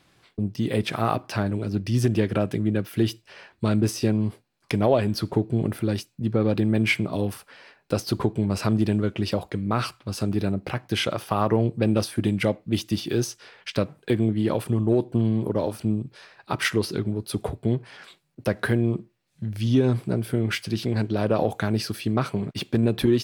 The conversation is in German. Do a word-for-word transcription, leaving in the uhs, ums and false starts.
und die H R-Abteilung, also die sind ja gerade irgendwie in der Pflicht, mal ein bisschen genauer hinzugucken und vielleicht lieber bei den Menschen auf das zu gucken, was haben die denn wirklich auch gemacht, was haben die dann eine praktische Erfahrung, wenn das für den Job wichtig ist, statt irgendwie auf nur Noten oder auf einen Abschluss irgendwo zu gucken. Da können wir, in Anführungsstrichen, halt leider auch gar nicht so viel machen. Ich bin natürlich